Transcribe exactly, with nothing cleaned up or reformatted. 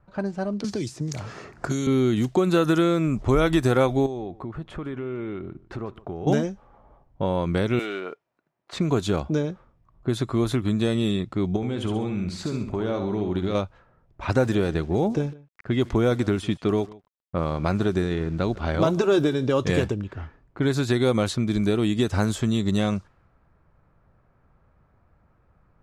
하는 사람들도 있습니다. 그 유권자들은 보약이 되라고 그 회초리를 들었고 네. 어, 매를 친 거죠. 네. 그래서 그것을 굉장히 그 몸에 좋은 쓴 보약으로 우리가 받아들여야 되고 네. 그게 보약이 될 수 있도록 어, 만들어야 된다고 봐요. 만들어야 되는데 어떻게 예. 해야 됩니까? 그래서 제가 말씀드린 대로 이게 단순히 그냥